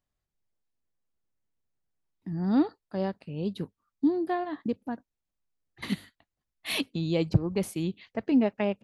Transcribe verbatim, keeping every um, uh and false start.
Hmm, kayak keju. Enggak lah, dipat. Iya juga sih, tapi nggak kayak